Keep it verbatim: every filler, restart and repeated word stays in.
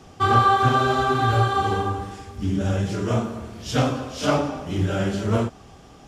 Elijah rock, shout, shout, Elijah rock.